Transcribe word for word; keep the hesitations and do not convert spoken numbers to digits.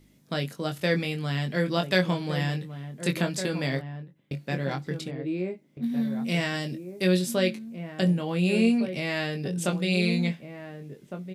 like, left their mainland, or left like, their homeland their to come to America, like, better opportunity. Mm-hmm. And it was just, like, and annoying, was, like, and annoying something... and something